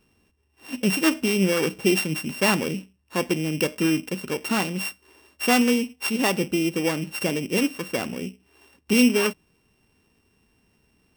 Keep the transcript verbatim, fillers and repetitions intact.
Instead of being there with patients and family, helping them get through difficult times, suddenly she had to be the one standing in for family, being there